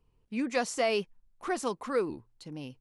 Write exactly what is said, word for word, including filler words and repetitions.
You just say, Crystal Crew, to me.